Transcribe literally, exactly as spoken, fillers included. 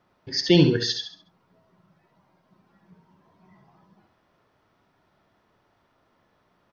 extinguished